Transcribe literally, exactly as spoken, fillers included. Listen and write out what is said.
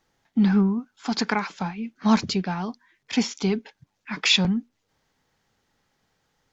Nhw, ffotograffau, Mhortiwgal, rhithdyb, acsiwn.